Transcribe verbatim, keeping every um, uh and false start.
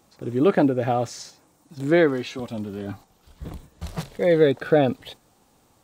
But if you look under the house, it's very, very short under there. Very, very cramped.